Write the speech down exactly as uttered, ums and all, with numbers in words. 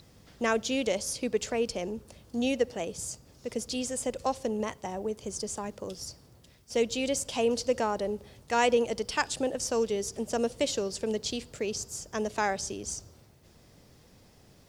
Now Judas, who betrayed him, knew the place, because Jesus had often met there with his disciples. So Judas came to the garden, guiding a detachment of soldiers and some officials from the chief priests and the Pharisees.